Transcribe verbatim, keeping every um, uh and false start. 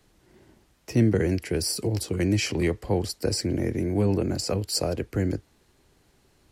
Timber interests also initially opposed designating wilderness outside the perimeter.